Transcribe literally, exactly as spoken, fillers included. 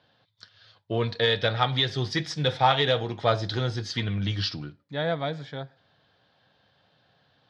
Und äh, dann haben wir so sitzende Fahrräder, wo du quasi drinnen sitzt wie in einem Liegestuhl. Ja, ja, weiß ich ja.